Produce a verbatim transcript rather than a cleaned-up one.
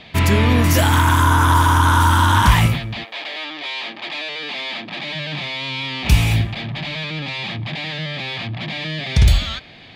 to die.